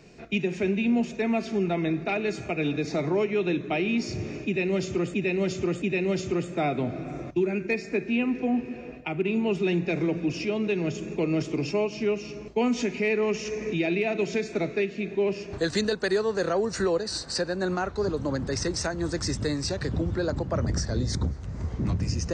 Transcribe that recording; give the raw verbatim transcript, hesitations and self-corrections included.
y defendimos temas fundamentales para el desarrollo del país y de nuestro, y de nuestro, y de nuestro Estado. Durante este tiempo, abrimos la interlocución de nuestro, con nuestros socios, consejeros y aliados estratégicos. El fin del periodo de Raúl Flores se da en el marco de los noventa y seis años de existencia que cumple la Coparmex Jalisco. Noticias.